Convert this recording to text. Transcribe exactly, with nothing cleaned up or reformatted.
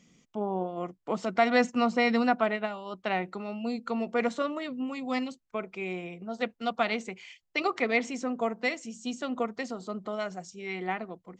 por, o sea, tal vez, no sé, de una pared a otra, como muy, como, pero son muy, muy buenos porque no sé, no parece. Tengo que ver si son cortes, y si son cortes o son todas así de largo, porque